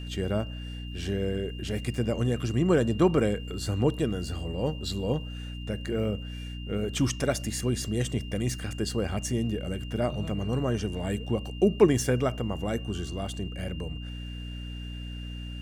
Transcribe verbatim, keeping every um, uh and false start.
včera, že, že aj keď teda oni akože mimoriadne dobre zhmotnené zlo, zlo tak či už teraz tých svojich smiešných teniskách v tej svojej haciende Elektra, on tam má normálne, že vlajku, ako úplný sedlák tam má vlajku, že zvláštnym erbom.